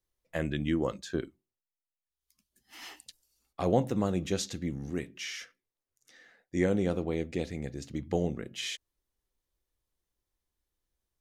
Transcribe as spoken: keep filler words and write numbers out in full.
and a new one too. I want the money just to be rich. The only other way of getting it is to be born rich.